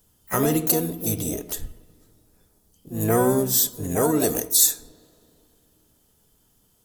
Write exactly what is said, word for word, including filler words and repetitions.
American Idiot knows no limits.